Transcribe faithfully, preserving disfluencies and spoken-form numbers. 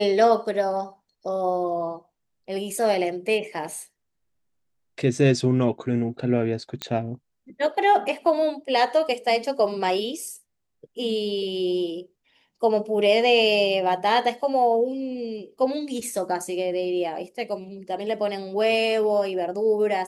el locro o el guiso de lentejas. ¿Qué es eso? Un ocro, nunca lo había escuchado. El locro es como un plato que está hecho con maíz y como puré de batata, es como un, como un guiso casi que te diría, ¿viste? Como, también le ponen huevo y verduras